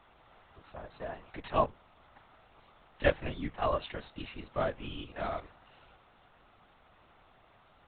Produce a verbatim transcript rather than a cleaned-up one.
As I said, you could tell definite Eupalestra species by the um,